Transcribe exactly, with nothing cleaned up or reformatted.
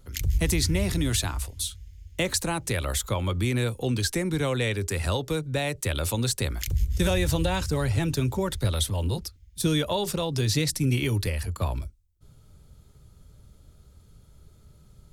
Het is negen uur 's avonds. Extra tellers komen binnen om de stembureauleden te helpen bij het tellen van de stemmen. Terwijl je vandaag door Hampton Court Palace wandelt, zul je overal de zestiende eeuw tegenkomen.